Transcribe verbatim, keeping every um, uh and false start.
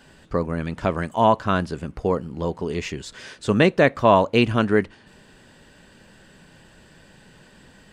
programming covering all kinds of important local issues. So make that call, eight hundred